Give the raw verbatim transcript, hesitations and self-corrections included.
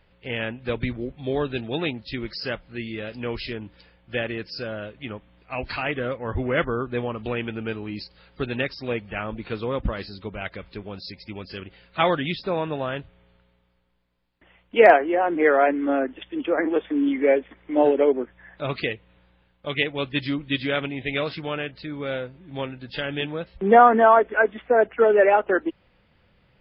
and they'll be w- more than willing to accept the uh, notion that it's, uh, you know, Al-Qaeda or whoever they want to blame in the Middle East for the next leg down because oil prices go back up to one sixty, one seventy. Howard, are you still on the line? Yeah, yeah, I'm here. I'm uh, just enjoying listening to you guys mull it over. Okay. Okay, well, did you did you have anything else you wanted to uh, wanted to chime in with? No, no, I, I just thought I'd throw that out there because